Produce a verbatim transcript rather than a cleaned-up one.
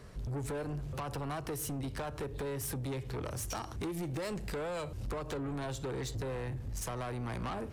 guvern, patronate, sindicate pe subiectul ăsta. Evident că toată lumea își dorește salarii mai mari,